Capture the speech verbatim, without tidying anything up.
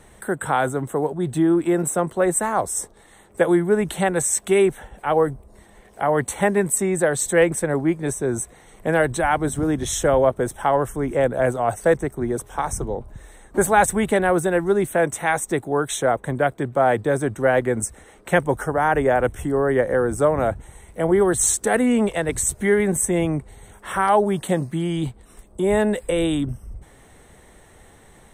microcosm for what we do in someplace else, that we really can't escape our our tendencies, our strengths, and our weaknesses, and our job is really to show up as powerfully and as authentically as possible. This last weekend, I was in a really fantastic workshop conducted by Desert Dragons Kempo Karate out of Peoria, Arizona, and we were studying and experiencing how we can be in a